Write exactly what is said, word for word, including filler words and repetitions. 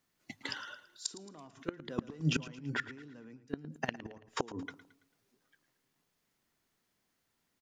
Soon after, Devlin joined Ray Levington and Watford.